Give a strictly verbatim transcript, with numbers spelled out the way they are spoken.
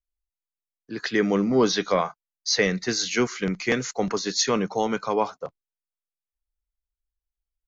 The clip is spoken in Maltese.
Il-kliem u l-mużika se jintisġu flimkien f'kompożizzjoni komika waħda.